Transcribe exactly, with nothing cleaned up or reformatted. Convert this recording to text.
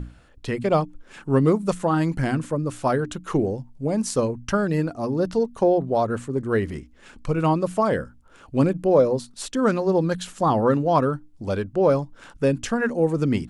Take it up, remove the frying pan from the fire to cool. When so, turn in a little cold water for the gravy. Put it on the fire. When it boils, stir in a little mixed flour and water, let it boil, then turn it over the meat.